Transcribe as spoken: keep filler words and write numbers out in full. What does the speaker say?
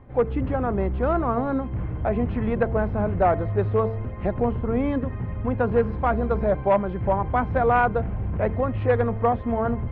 Cotidianamente, ano a ano, a gente lida com essa realidade. As pessoas reconstruindo, muitas vezes fazendo as reformas de forma parcelada, aí quando chega no próximo ano,